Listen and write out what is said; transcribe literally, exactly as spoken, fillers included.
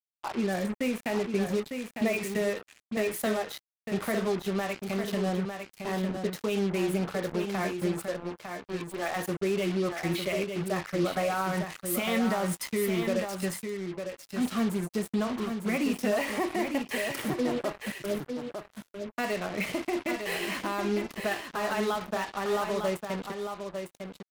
you know, these kind of things, which makes it makes so much incredible dramatic tension and, and between these incredible characters that, you know, as a reader you appreciate exactly what they are, and Sam does too, but it's just sometimes he's just not ready to I don't know um, but I, I love that I love all those tensions I love all those tensions